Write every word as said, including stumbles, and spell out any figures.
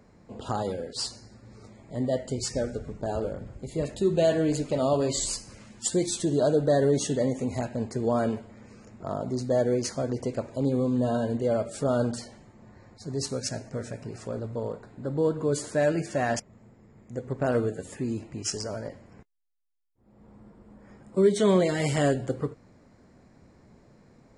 pliers, and that takes care of the propeller. If you have two batteries, you can always switch to the other battery should anything happen to one. Uh, these batteries hardly take up any room now, and they are up front, so this works out perfectly for the boat. The boat goes fairly fast, the propeller with the three pieces on it. Originally I had the propeller